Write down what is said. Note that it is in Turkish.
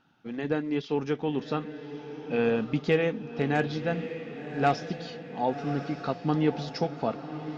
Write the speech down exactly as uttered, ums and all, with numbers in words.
Neden diye soracak olursan e, bir kere tenerciden lastik altındaki katman yapısı çok farklı.